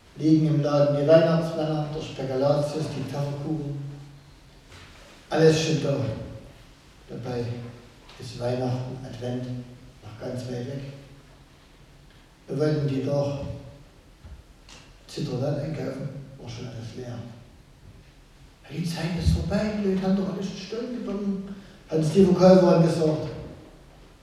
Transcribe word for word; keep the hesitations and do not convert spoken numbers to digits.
Liegen im Laden die Weihnachtsmänner, der Spekulatius, die Pfefferkuchen. Alles schon da. Dabei ist Weihnachten, Advent noch ganz weit weg. Wir wollten die doch Zitterland einkaufen, war schon alles leer. Die Zeit ist vorbei, die Leute haben doch alles still genommen, hat es die Vokalwahlen gesagt.